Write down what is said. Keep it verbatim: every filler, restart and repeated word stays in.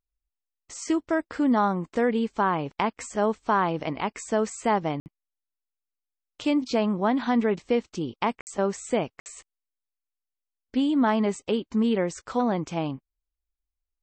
Super Kunong thirty-five X zero five and X zero seven, Kinjang one fifty X zero six, B minus eight meters Kolintang,